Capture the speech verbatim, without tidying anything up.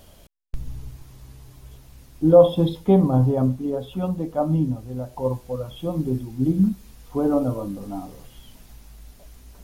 Los esquemas de ampliación de caminos de la Corporación de Dublín fueron abandonados.